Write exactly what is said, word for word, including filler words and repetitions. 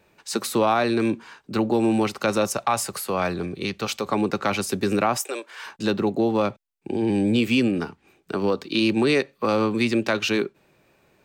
сексуальным, другому может казаться асексуальным. И то, что кому-то кажется безнравственным, для другого невинно. Вот. И мы э, видим также